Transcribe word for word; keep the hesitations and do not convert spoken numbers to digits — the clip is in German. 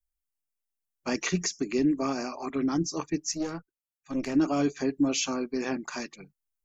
Bei Kriegsbeginn war er Ordonnanzoffizier von Generalfeldmarschall Wilhelm Keitel.